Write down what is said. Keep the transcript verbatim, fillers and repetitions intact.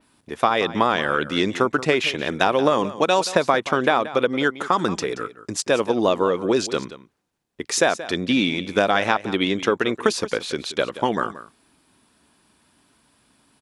If I admire the interpretation and that alone, what else have I turned out but a mere commentator instead of a lover of wisdom? Except, indeed, that I happen to be interpreting Chrysippus instead of Homer.